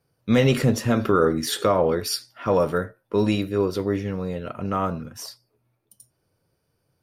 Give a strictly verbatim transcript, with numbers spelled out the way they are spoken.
Many contemporary scholars, however, believe it was originally anonymous.